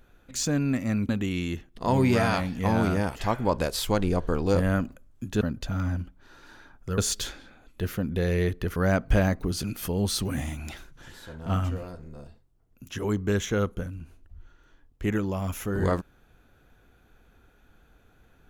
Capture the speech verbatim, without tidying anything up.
Nixon and Kennedy. Oh yeah. yeah, oh yeah. Talk about that sweaty upper lip. Yeah, different time. The rest, different day. Different Rat Pack was in full swing. Sinatra um, and the Joey Bishop and Peter Lawford. Whoever.